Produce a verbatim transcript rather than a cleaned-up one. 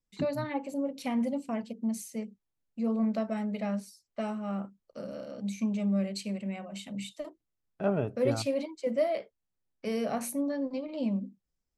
İşte o yüzden herkesin böyle kendini fark etmesi yolunda ben biraz daha e, düşüncemi öyle çevirmeye başlamıştım. Evet Öyle ya. çevirince de e, aslında ne bileyim